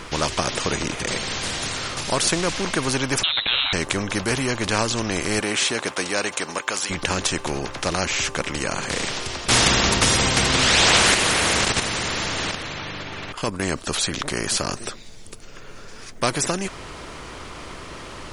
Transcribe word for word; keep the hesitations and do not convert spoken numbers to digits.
मुलाकात हो रही है। और सिंगापुर के वज़ीर दिफा है कि उनकी बहरिया के जहाजों ने एयर एशिया के तैयारे के मरकजी ढांचे को तलाश कर लिया है। खबरें अब तफसील के साथ। पाकिस्तानी